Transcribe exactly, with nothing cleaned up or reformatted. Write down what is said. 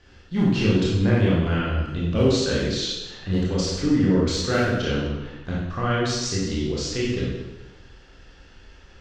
You killed many a man in those days, and it was through your stratagem that Priam's city was taken.